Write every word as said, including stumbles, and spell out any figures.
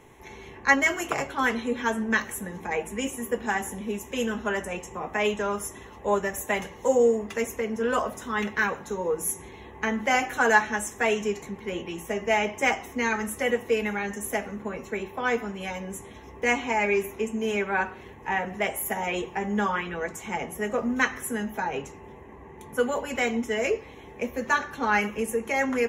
And then we get a client who has maximum fade. So this is the person who's been on holiday to Barbados, or they've spent all, they spend a lot of time outdoors, and their colour has faded completely. So their depth now, instead of being around a seven point three five on the ends, their hair is, is nearer, um, let's say, a nine or a ten. So they've got maximum fade. So what we then do, if for that client, is again, we